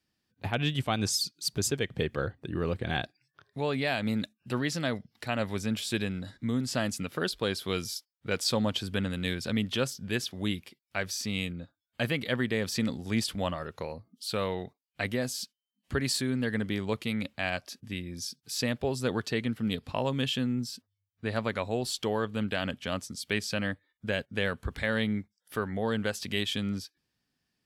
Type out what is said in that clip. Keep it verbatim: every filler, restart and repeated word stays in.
How did you find this specific paper that you were looking at? Well, yeah, I mean, the reason I kind of was interested in moon science in the first place was that so much has been in the news. I mean, just this week, I've seen, I think every day I've seen at least one article. So I guess pretty soon they're going to be looking at these samples that were taken from the Apollo missions. They have like a whole store of them down at Johnson Space Center that they're preparing for more investigations.